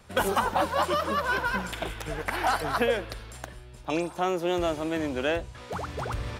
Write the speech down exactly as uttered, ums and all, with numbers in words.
방탄소년단 선배님들의